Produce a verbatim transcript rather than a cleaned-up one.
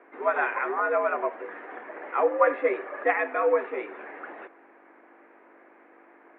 ولا عمالة ولا مصروف. أول شيء تعب أول شيء